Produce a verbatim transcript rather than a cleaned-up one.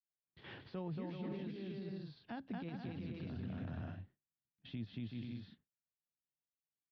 So here so she is at the gates of Gehenna. She's she's she's